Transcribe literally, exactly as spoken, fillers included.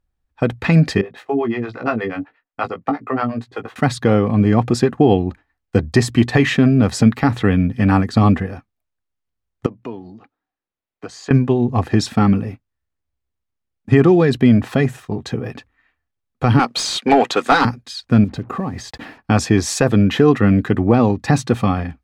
had painted four years earlier as a background to the fresco on the opposite wall, the Disputation of Saint Catherine in Alexandria. The bull, the symbol of his family. He had always been faithful to it, perhaps more to that than to Christ, as his seven children could well testify